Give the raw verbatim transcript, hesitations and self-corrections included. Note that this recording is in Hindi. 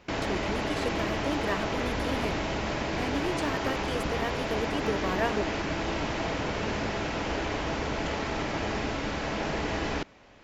छूटने की शिकायतें ग्राहकों ने की हैं। मैं नहीं चाहता कि इस तरह की गलती दोबारा हो।